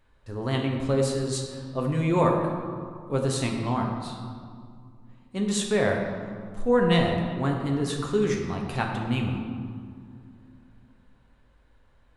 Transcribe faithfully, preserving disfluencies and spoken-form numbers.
to the landing places of New York or the Saint Lawrence. In despair, poor Ned went into seclusion like Captain Nemo.